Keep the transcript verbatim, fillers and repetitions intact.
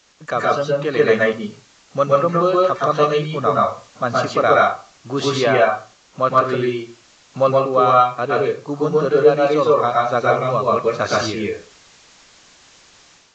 गाबजों गेलेनायनि मोनफ्रोमबो थाबथानायनि उनाव मानसिफोरा गुजिया, मटली, मलपुआ आरो गुबुन दोरोङारि जर'खा जाग्रा मुवाफोर जासियो।